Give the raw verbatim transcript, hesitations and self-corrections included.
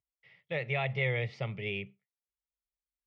Look, the idea of somebody